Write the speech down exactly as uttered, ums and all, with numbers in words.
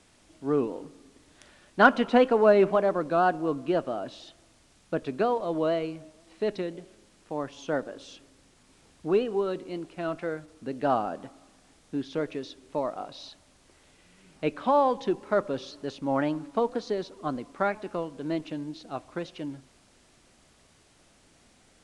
rule. Not to take away whatever God will give us, but to go away fitted for service. We would encounter the God who searches for us. A call to purpose this morning focuses on the practical dimensions of Christian